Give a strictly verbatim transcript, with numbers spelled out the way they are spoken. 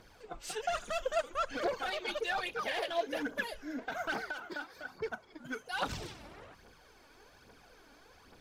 What are you doing, Ken? I'll do it! No!